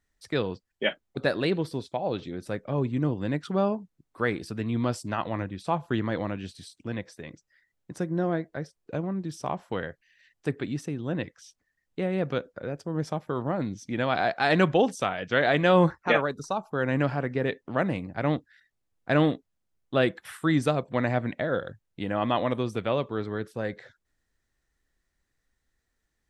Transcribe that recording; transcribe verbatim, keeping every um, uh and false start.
skills. Yeah. But that label still follows you. It's like, oh, you know Linux well? Great. So then you must not want to do software. You might want to just do Linux things. It's like, no, I, I, I want to do software. It's like, but you say Linux. Yeah, yeah, but that's where my software runs. You know, I, I know both sides, right? I know how yeah. to write the software and I know how to get it running. I don't, I don't like freeze up when I have an error. You know, I'm not one of those developers where it's like,